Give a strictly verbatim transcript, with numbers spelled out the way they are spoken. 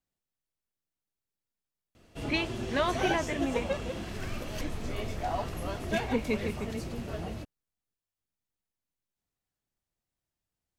Sí, no, sí la terminé.